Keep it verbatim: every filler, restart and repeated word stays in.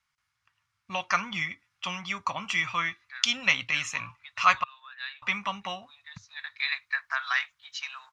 落緊雨，仲要趕住去堅尼地城太白乒乓波。